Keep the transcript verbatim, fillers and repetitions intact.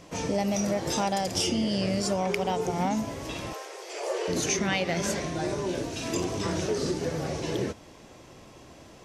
lemon ricotta cheese or whatever. Let's try this.